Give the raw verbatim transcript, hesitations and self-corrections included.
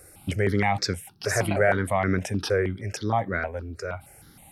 moving out of the heavy rail environment into into light rail. And uh,